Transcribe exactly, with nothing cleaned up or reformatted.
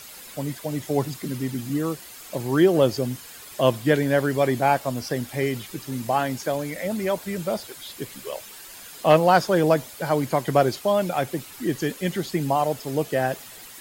twenty twenty-four is going to be the year of realism, of getting everybody back on the same page between buying, selling, and the L P investors, if you will. Uh, and lastly, I like how we talked about his fund. I think it's an interesting model to look at